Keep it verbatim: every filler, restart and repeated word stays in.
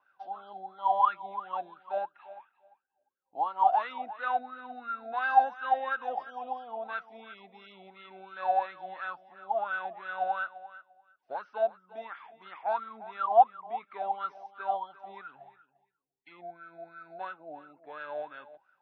الله والفتح ورأيت الناس يدخلون في دين الله أفواجا فسبح بحمد ربك واستغفره إنه كان